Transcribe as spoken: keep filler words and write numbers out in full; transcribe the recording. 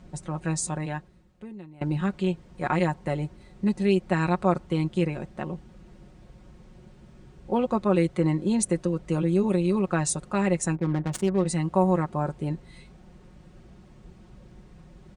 professoria Pynnöniemi haki ja ajatteli, nyt riittää raporttien kirjoittelu. Ulkopoliittinen instituutti oli juuri julkaissut kahdeksankymmentäsivuisen kohuraportin,